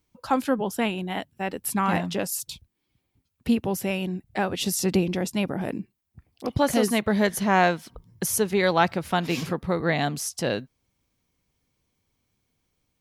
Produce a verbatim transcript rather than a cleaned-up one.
comfortable saying it, that it's not yeah. just people saying, oh, it's just a dangerous neighborhood. Well, plus those neighborhoods have a severe lack of funding for programs to